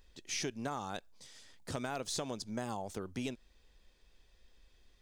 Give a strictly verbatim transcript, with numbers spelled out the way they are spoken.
should not come out of someone's mouth or be in